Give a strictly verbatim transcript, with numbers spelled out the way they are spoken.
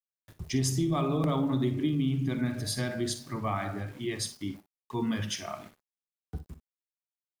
Gestiva allora uno dei primi Internet Service Provider, I S P, commerciali.